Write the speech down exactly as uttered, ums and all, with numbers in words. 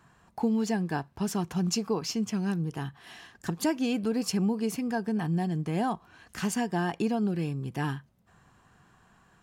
고무장갑 벗어 던지고 신청합니다. 갑자기 노래 제목이 생각은 안 나는데요. 가사가 이런 노래입니다.